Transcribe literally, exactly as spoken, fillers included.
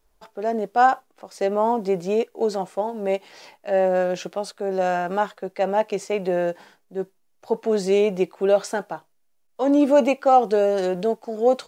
Là n'est pas forcément dédié aux enfants, mais euh, je pense que la marque Camac essaye de, de proposer des couleurs sympas. Au niveau des cordes, donc on retrouve